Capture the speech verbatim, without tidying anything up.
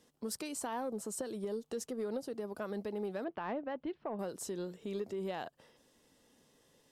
Måske sejrede den sig selv ihjel. Det skal vi undersøge i det her program. Men Benjamin, hvad med dig? Hvad er dit forhold til hele det her